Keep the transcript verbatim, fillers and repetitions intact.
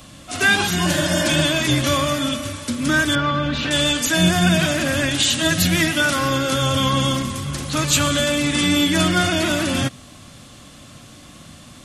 تو